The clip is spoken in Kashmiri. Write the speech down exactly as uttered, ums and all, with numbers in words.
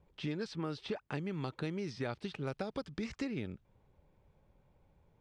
چینس منٛز چھ امہ مقٲمی ضیافتٕچ لطافت بہترین۔